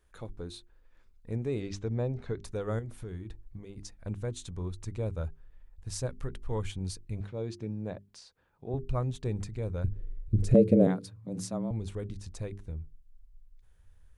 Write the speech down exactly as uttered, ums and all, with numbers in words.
coppers. In these the men cooked their own food, meat and vegetables together, the separate portions enclosed in nets, all plunged in together and taken out when someone was ready to take them.